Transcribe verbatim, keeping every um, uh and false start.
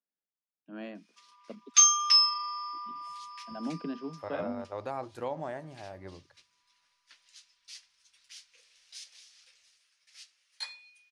تمام. طب بُص، أنا ممكن أشوف بقى. فلو ده على الدراما يعني هيعجبك.